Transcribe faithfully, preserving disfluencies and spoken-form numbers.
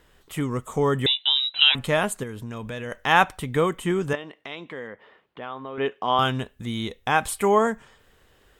To record your podcast, there's no better app to go to than Anchor. Download it on the App Store.